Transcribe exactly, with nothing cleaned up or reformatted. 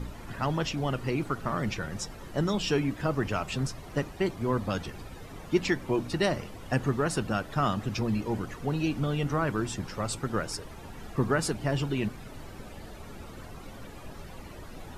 how much you want to pay for car insurance, and they'll show you coverage options that fit your budget. Get your quote today at Progressive dot com to join the over twenty-eight million drivers who trust Progressive. Progressive Casualty and